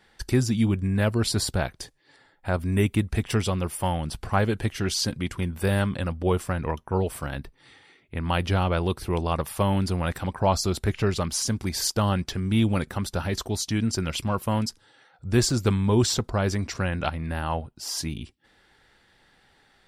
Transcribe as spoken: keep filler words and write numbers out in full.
Kids that you would never suspect have naked pictures on their phones, private pictures sent between them and a boyfriend or girlfriend. In my job, I look through a lot of phones, and when I come across those pictures, I'm simply stunned. To me, when it comes to high school students and their smartphones, this is the most surprising trend I now see.